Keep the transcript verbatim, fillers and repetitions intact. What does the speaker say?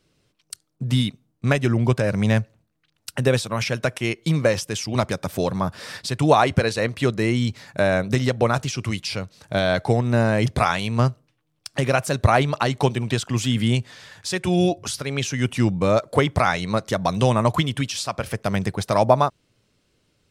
di medio-lungo termine e deve essere una scelta che investe su una piattaforma. Se tu hai per esempio dei, eh, degli abbonati su Twitch eh, con eh, il Prime e grazie al Prime hai contenuti esclusivi, se tu streami su YouTube quei Prime ti abbandonano, quindi Twitch sa perfettamente questa roba, ma